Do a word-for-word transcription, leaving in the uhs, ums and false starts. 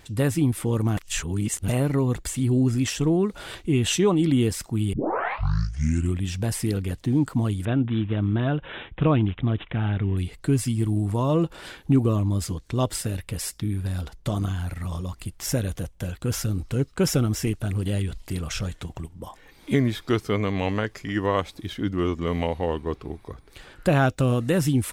dezinformáció és terrorpszichózisról, és Jon Iliescu ről is beszélgetünk mai vendégemmel, Krajnik Nagy Károly közíróval, nyugalmazott lapszerkesztővel, tanárral, akit szeretettel köszöntök. Köszönöm szépen, hogy eljöttél a Sajtóklubba. Én is köszönöm a meghívást, és üdvözlöm a hallgatókat. Tehát a dezinformáció